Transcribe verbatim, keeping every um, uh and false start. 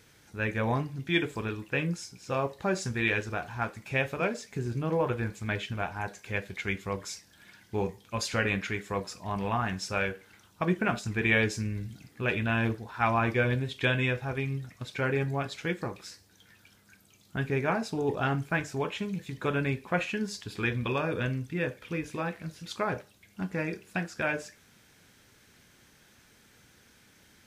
they go on. Beautiful little things. So I'll post some videos about how to care for those, because there's not a lot of information about how to care for tree frogs, well, Australian tree frogs online. So I'll be putting up some videos and let you know how I go in this journey of having Australian white tree frogs. Okay guys, well um, thanks for watching. If you've got any questions, just leave them below, and yeah, please like and subscribe. Okay, thanks guys.